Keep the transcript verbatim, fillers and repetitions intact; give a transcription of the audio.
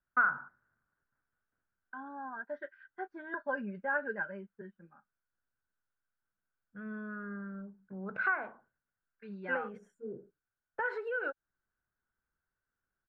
啊。哦，它是它其实和瑜伽有点类似，是吗？嗯，不太不一样。类似，